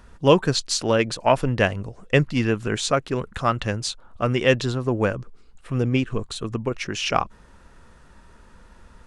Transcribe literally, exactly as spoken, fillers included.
Locusts' legs often dangle, emptied of their succulent contents, on the edges of the web, from the meat hooks of the butcher's shop.